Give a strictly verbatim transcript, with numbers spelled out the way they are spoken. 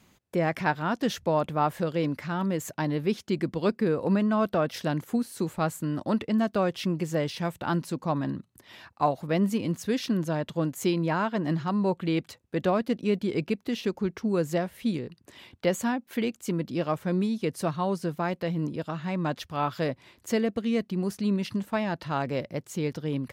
Der Karatesport war für Reem Karmis eine wichtige Brücke, um in Norddeutschland Fuß zu fassen und in der deutschen Gesellschaft anzukommen. Auch wenn sie inzwischen seit rund zehn Jahren in Hamburg lebt, bedeutet ihr die ägyptische Kultur sehr viel. Deshalb pflegt sie mit ihrer Familie zu Hause weiterhin ihre Heimatsprache, zelebriert die muslimischen Feiertage, erzählt Reem